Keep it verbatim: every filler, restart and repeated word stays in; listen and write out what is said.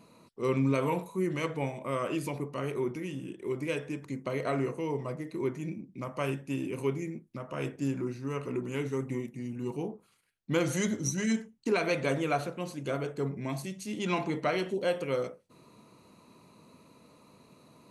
Euh, nous l'avons cru, mais bon, euh, ils ont préparé Audrey. Audrey a été préparé à l'Euro, malgré que Audrey n'a pas été, Rodri n'a pas été le joueur, le meilleur joueur de, de l'Euro. Mais vu, vu qu'il avait gagné la Champions League avec Man City, ils l'ont préparé pour être, euh,